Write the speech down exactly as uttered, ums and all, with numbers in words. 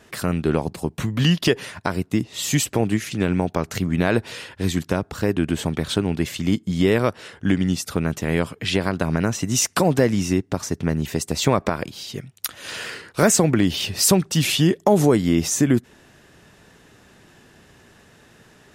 Crainte de l'ordre public, arrêté suspendu finalement par le tribunal. Résultat, près de deux cents personnes ont défilé hier. Le ministre de l'Intérieur Gérald Darmanin s'est dit scandalisé par cette manifestation à Paris. Rassembler, sanctifier, envoyer, c'est le